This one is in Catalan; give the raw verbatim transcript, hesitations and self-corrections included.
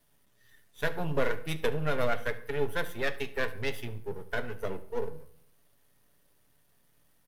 S'ha convertit en una de les actrius asiàtiques més importants del porno.